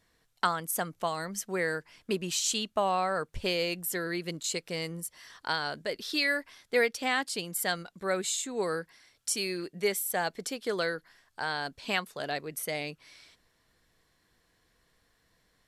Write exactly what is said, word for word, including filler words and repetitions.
on some farms where maybe sheep are or pigs or even chickens. Uh, but here they're attaching some brochure to this uh, particular uh, pamphlet, I would say.